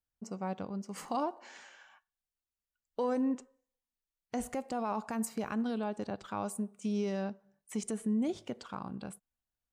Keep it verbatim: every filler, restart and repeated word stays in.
und so weiter und so fort. Und es gibt aber auch ganz viele andere Leute da draußen, die sich das nicht getrauen, das